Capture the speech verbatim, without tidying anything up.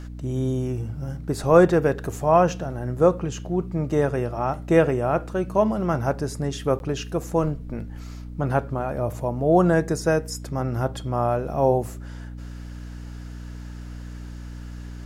Die, bis heute wird geforscht an einem wirklich guten Geriatrikum und man hat es nicht wirklich gefunden. Man hat mal auf Hormone gesetzt, man hat mal auf